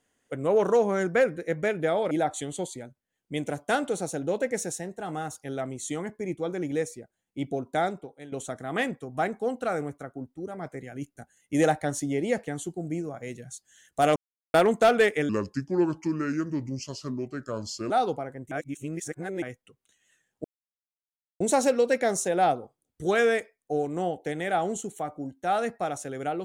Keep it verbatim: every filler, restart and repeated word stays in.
El nuevo rojo es, el verde, es verde ahora y la acción social. Mientras tanto, el sacerdote que se centra más en la misión espiritual de la iglesia y por tanto en los sacramentos va en contra de nuestra cultura materialista y de las cancillerías que han sucumbido a ellas. Para un tarde, el, el artículo que estoy leyendo es de un sacerdote cancelado para que entiendan esto. Un sacerdote cancelado puede o no tener aún sus facultades para celebrar los